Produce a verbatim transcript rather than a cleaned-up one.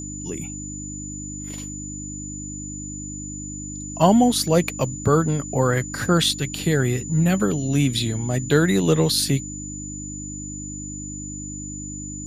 quietly. Almost like a burden or a curse to carry, it never leaves you. My dirty little secret